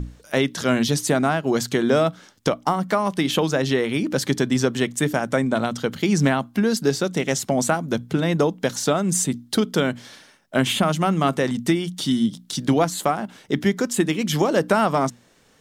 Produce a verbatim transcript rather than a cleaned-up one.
être un gestionnaire où est-ce que là, tu as encore tes choses à gérer parce que tu as des objectifs à atteindre dans l'entreprise, mais en plus de ça, tu es responsable de plein d'autres personnes. C'est tout un, un changement de mentalité qui, qui doit se faire. Et puis écoute, Cédric, je vois le temps avancer.